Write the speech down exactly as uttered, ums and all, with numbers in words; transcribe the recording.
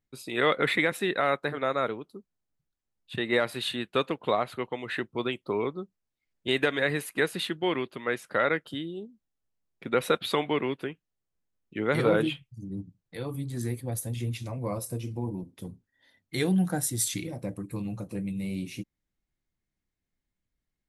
Assim, eu, eu cheguei a, assi- a terminar Naruto. Cheguei a assistir tanto o clássico como o Shippuden todo. E ainda me arrisquei a assistir Boruto, mas, cara, que, que decepção Boruto, hein? De Eu ouvi, verdade. eu ouvi dizer que bastante gente não gosta de Boruto. Eu nunca assisti, até porque eu nunca terminei